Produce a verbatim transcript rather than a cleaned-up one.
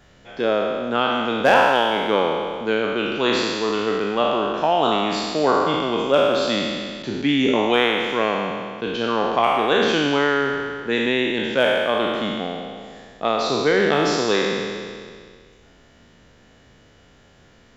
uh, not even that long ago, there have been places where there have been leper colonies for people with leprosy to be away from the general population where they may infect other people. Uh, so very isolated.